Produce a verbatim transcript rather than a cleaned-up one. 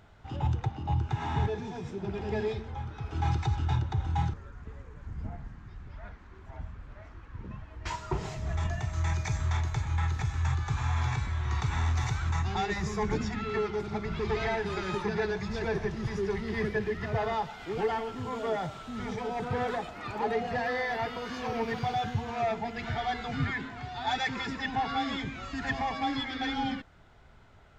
Allez, semble-t-il que notre ami Tégaz s'est bien habitué à cette piste qui est cette équipe là-bas. On la retrouve toujours en pôle avec derrière. Attention, on n'est pas là pour euh, vendre des cravates non plus. Avec Stéphane Fanny, Stéphane Fanny, le maillot.